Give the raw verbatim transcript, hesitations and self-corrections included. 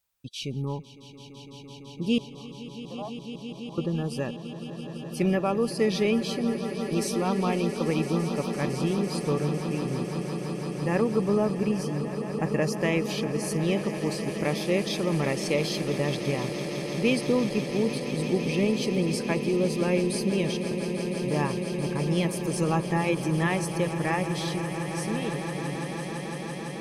Исчезну. Десять года назад темноволосая женщина несла маленького ребенка в корзине в сторону клиники. Дорога была в грязи от растаявшего снега после прошедшего моросящего дождя. Весь долгий путь с губ женщины не сходила злая усмешка. Да, наконец-то золотая династия правящих